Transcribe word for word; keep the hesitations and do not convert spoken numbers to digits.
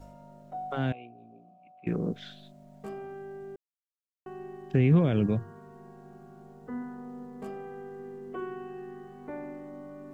Ay, Dios. ¿Te dijo algo?